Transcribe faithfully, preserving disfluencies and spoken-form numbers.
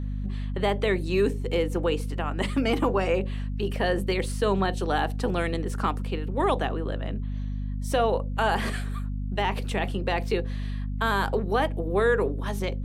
that their youth is wasted on them in a way because there's so much left to learn in this complicated world that we live in. So uh, backtracking back to uh, what word was it?